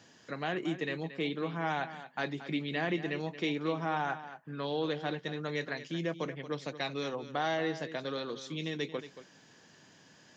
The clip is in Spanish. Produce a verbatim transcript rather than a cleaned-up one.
y tenemos que irlos a, a discriminar y tenemos que irlos a no dejarles tener una vida tranquila, por ejemplo, sacándolo de los bares, sacándolo de los cines, de cualquier